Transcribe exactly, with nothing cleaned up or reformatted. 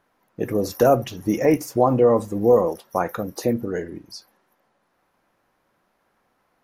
It was dubbed the eighth wonder of the world by contemporaries.